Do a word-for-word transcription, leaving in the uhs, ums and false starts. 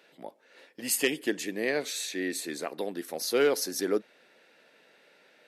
L'hystérie qu'elle génère chez ses ardents défenseurs, ses zélotes,